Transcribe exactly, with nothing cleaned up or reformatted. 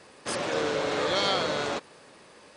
Parce que là,